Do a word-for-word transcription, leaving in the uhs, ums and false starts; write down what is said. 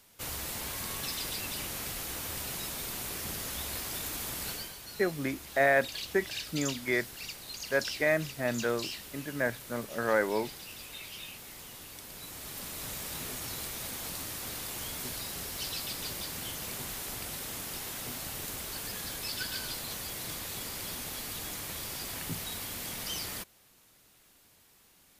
Effectively add six new gates that can handle international arrivals.